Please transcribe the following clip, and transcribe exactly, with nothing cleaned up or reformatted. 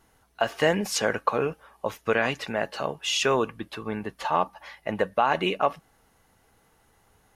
A thin circle of bright metal showed between the top and the body of the